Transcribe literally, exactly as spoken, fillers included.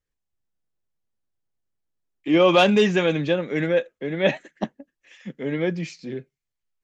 Yo ben de izlemedim canım. Önüme önüme önüme düştü.